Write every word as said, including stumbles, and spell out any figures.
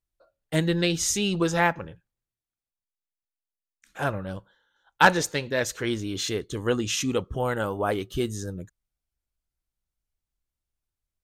and then they see what's happening. I don't know. I just think that's crazy as shit to really shoot a porno while your kids is in the